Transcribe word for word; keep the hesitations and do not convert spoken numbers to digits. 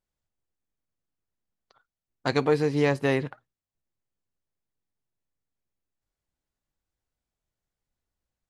¿A qué país decías de ir?